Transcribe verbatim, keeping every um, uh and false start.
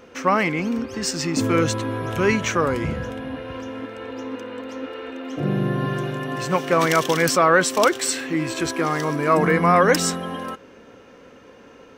Training, this is his first bee tree. He's not going up on S R S, folks. He's just going on the old M R S.